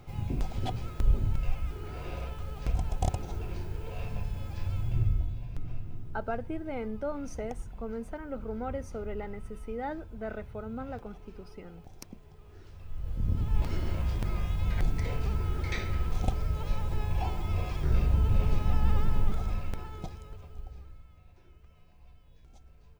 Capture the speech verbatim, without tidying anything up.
A partir de entonces comenzaron los rumores sobre la necesidad de reformar la Constitución.